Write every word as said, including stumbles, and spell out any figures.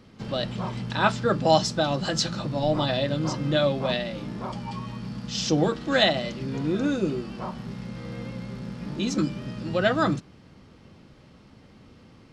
But after a boss battle that took up all my items, no way. Shortbread, ooh. These, whatever I'm